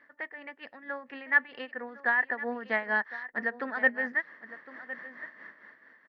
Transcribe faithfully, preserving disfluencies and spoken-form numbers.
लगता है कहीं न कहीं उन लोगों के लिए ना भी एक रोज़गार का वो हो जाएगा। मतलब तुम अगर बिज़नेस मतलब तुम अगर बिज़नेस